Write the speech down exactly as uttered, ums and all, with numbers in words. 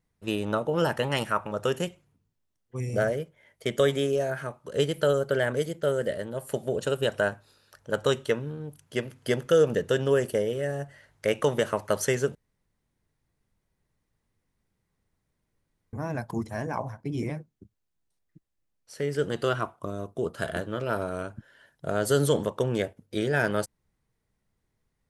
vì nó cũng là cái ngành học mà tôi thích. Ui, Đấy, thì tôi đi à, học editor, tôi làm editor để nó phục vụ cho cái việc là là tôi kiếm kiếm kiếm cơm để tôi nuôi cái à, cái công việc học tập xây dựng. nó là cụ thể là ông học cái gì á? Xây dựng thì tôi học ờ, cụ thể nó là ờ, dân dụng và công nghiệp, ý là nó